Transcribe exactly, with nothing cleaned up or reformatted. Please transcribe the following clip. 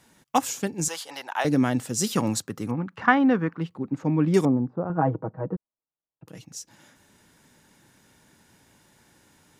Oft finden sich in den allgemeinen Versicherungsbedingungen keine wirklich guten Formulierungen zur Erreichbarkeit des Verbrechens.